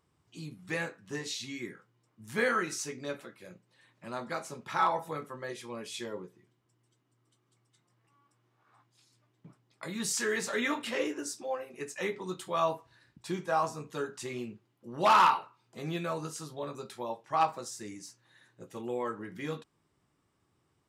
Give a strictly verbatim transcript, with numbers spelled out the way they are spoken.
event this year. Very significant. And I've got some powerful information I want to share with you. Are you serious? Are you okay this morning? It's April the twelfth, two thousand thirteen. Wow! And you know, this is one of the twelve prophecies that the Lord revealed.